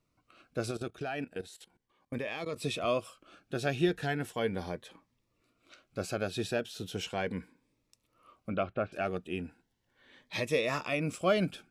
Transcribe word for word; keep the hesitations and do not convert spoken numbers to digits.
dass er so klein ist. Und er ärgert sich auch, dass er hier keine Freunde hat. Das hat er sich selbst zuzuschreiben. Und auch das ärgert ihn. Hätte er einen Freund,